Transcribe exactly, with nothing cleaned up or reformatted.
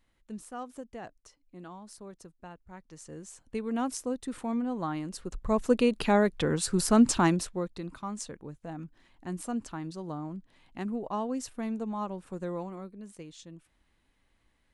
Themselves adept in all sorts of bad practices, they were not slow to form an alliance with profligate characters who sometimes worked in concert with them, and sometimes alone, and who always framed the model for their own organization.